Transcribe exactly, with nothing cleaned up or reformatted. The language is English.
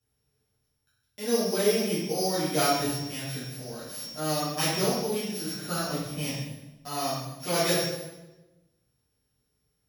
In a way, we've already got this answered for us. Um, I don't believe this is currently canon. Um, so I guess